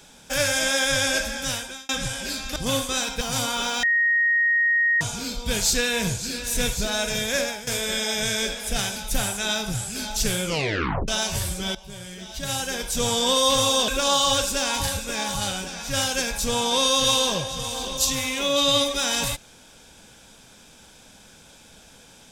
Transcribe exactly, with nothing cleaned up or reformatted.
اومدم بشه سفر تن تنم چرا زخم پیکر تو را زخم هنجر تو چی اومد